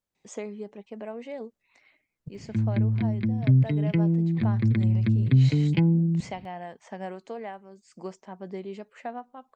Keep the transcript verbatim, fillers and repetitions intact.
servia pra quebrar o gelo. Isso fora o raio da, da gravata de pato nele, que se a, gara, se a garota olhava, gostava dele, já puxava papo